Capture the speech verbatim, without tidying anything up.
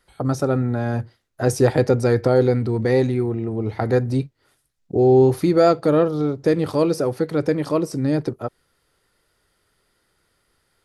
مثلا آه، آسيا، حتت زي تايلاند وبالي وال- والحاجات دي. وفي بقى قرار تاني خالص او فكرة تاني خالص ان هي تبقى